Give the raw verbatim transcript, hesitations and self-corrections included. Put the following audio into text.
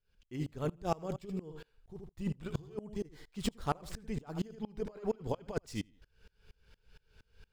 এই গানটা আমার জন্য খুব তীব্র হয়ে উঠে কিছু খারাপ স্মৃতি জাগিয়ে তুলতে পারে বলে ভয় পাচ্ছি।